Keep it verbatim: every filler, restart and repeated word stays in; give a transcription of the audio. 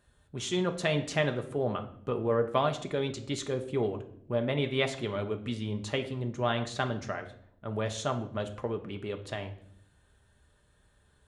We soon obtained ten of the former, but were advised to go into Disco Fjord, where many of the Eskimo were busy in taking and drying salmon trout, and where some would most probably be obtained.